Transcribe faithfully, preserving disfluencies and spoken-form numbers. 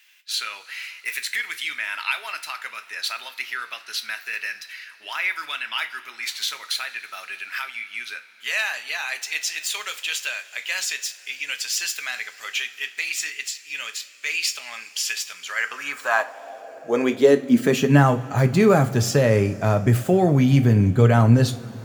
So, if it's good with you, man, I want to talk about this. I'd love to hear about this method and why everyone in my group, at least, is so excited about it and how you use it. Yeah, yeah, it's it's it's sort of just a, I guess it's, you know, it's a systematic approach. It it base it's you know it's based on systems, right? I believe that when we get efficient. Now, I do have to say, uh, before we even go down this